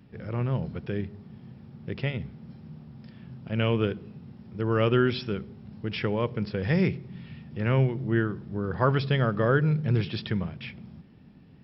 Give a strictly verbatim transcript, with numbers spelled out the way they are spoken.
I don't know, but they they came. I know that there were others that would show up and say, hey, you know, we're we're harvesting our garden and there's just too much.